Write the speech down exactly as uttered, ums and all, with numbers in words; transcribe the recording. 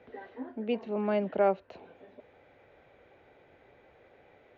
битва майнкрафт.